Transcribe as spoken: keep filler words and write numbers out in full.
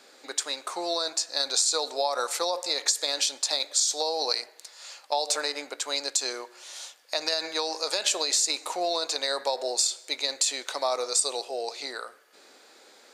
between coolant and distilled water. Fill up the expansion tank slowly, alternating between the two, and then you'll eventually see coolant and air bubbles begin to come out of this little hole here.